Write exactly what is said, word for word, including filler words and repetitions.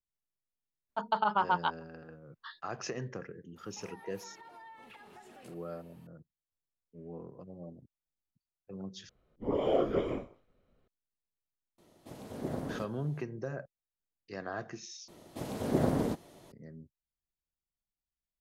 آآ عكس إنتر اللي خسر الكاس و و آه الماتش فممكن ده ينعكس يعني